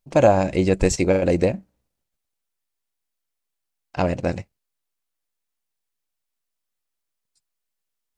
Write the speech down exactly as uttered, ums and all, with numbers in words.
Para, y yo te sigo la idea. A ver, dale.